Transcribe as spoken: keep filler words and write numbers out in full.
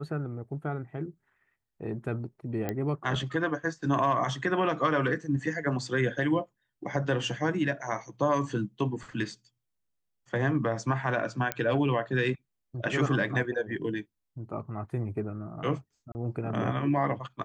مثلا لما يكون فعلا حلو، انت بت- بيعجبك عشان اكتر. كده بحس ان اه عشان كده بقول لك اه لو لقيت ان في حاجه مصريه حلوه وحد رشحها لي، لا هحطها في التوب اوف ليست. فاهم؟ بسمعها، لا اسمعك الاول وبعد كده ايه، انت كده اشوف الاجنبي ده اقنعتني، بيقول ايه. انت اقنعتني كده. انا شفت؟ أنا ممكن ابدا. انا ما اعرف